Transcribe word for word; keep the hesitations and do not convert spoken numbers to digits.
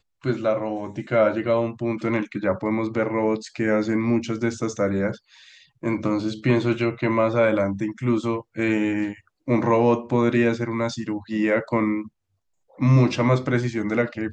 pues la robótica ha llegado a un punto en el que ya podemos ver robots que hacen muchas de estas tareas. Entonces pienso yo que más adelante incluso eh, un robot podría hacer una cirugía con mucha más precisión de la que